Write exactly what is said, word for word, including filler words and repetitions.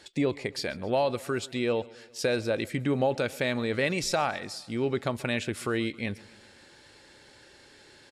deal kicks in. The law of the first deal says that if you do a multifamily of any size, you will become financially free in